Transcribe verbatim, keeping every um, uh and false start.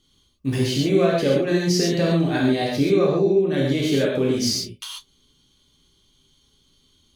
Mheshimiwa Kyagulanyi Ssentamu ameachiliwa huru na jeshi la polisi.